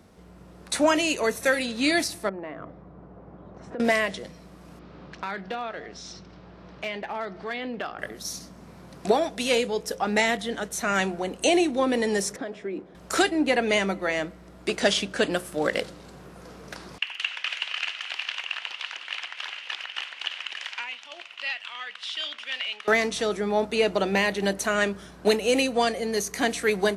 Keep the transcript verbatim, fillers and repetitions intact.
twenty or thirty years from now, just imagine our daughters and our granddaughters won't be able to imagine a time when any woman in this country couldn't get a mammogram because she couldn't afford it. I hope that our children and grandchildren won't be able to imagine a time when anyone in this country went